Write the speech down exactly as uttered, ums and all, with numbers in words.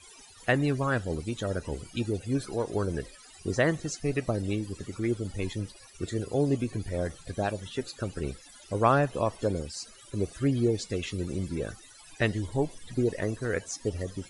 and the arrival of each article, either of use or ornament, was anticipated by me with a degree of impatience which can only be compared to that of a ship's company arrived off Delos from a three-year station in India, and who hoped to be at anchor at Spithead before